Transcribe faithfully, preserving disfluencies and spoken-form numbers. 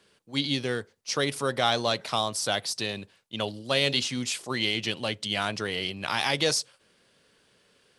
we either trade for a guy like Colin Sexton, you know, land a huge free agent like DeAndre Ayton. I, I guess